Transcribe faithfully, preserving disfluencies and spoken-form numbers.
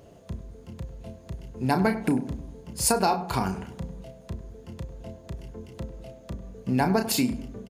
Number two. Sadab Khan. Number three.